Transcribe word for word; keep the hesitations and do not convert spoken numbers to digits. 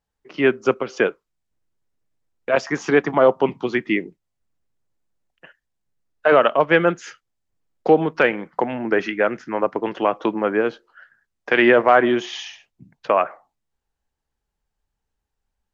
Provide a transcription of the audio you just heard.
que ia desaparecer. Acho que esse seria tipo, o maior ponto positivo. Agora, obviamente, como tem, como o mundo é gigante, não dá para controlar tudo de uma vez, teria vários, sei lá,